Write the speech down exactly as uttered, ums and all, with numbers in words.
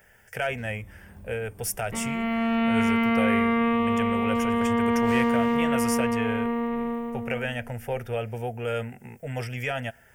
skrajnej postaci, że tutaj będziemy ulepszać właśnie tego człowieka, nie na zasadzie poprawiania komfortu albo w ogóle umożliwiania